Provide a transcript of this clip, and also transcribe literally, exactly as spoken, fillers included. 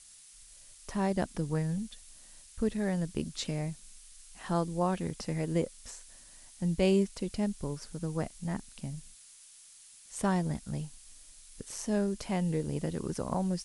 tied up the wound, put her in a big chair, held water to her lips, and bathed her temples with a wet napkin. Silently, but so tenderly that it was almost